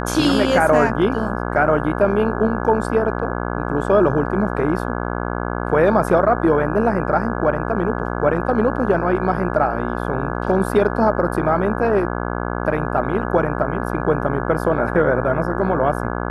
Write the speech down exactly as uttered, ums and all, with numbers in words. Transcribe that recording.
Sí, de Karol G. exacto. Karol G también un concierto, incluso de los últimos que hizo, fue demasiado rápido. Venden las entradas en cuarenta minutos. cuarenta minutos ya no hay más entradas. Y son conciertos aproximadamente de treinta mil, cuarenta mil, cincuenta mil personas. De verdad, no sé cómo lo hacen.